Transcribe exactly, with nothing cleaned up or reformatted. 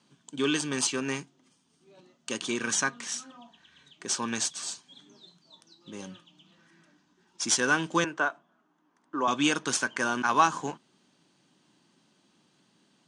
yo les mencioné que aquí hay resaques, que son estos. Vean. Si se dan cuenta, lo abierto está quedando abajo